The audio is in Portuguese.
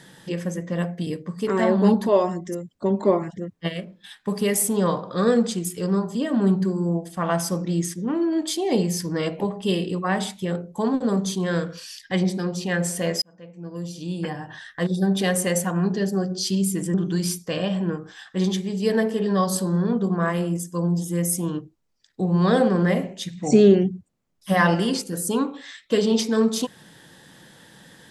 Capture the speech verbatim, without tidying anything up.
Queria fazer terapia, porque Ah, tá eu muito, concordo, concordo. né? Porque assim, ó, antes eu não via muito falar sobre isso, não, não tinha isso, né? Porque eu acho que como não tinha, a gente não tinha acesso à tecnologia, a gente não tinha acesso a muitas notícias do do externo, a gente vivia naquele nosso mundo mais, vamos dizer assim, humano, né? Tipo, Sim, realista, assim, que a gente não tinha